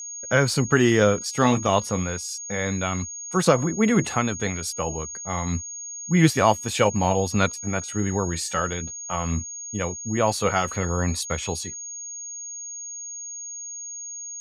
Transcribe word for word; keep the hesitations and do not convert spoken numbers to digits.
I have some pretty uh, strong thoughts on this. And um, first off, we, we do a ton of things at Spellbook. Um, we use the off-the-shelf models, and that's and that's really where we started. Um, you know, we also have kind of our own special